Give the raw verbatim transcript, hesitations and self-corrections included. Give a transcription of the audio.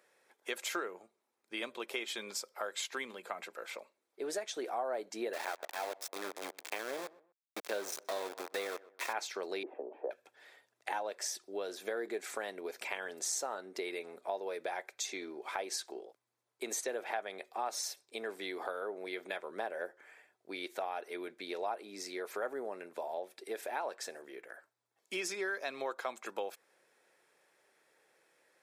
If true, the implications are extremely controversial. It was actually our idea to have Alex interview Karen because of their past relationship. Alex was very good friend with Karen's son, dating all the way back to high school. Instead of having us interview her when we have never met her, we thought it would be a lot easier for everyone involved if Alex interviewed her. Easier and more comfortable.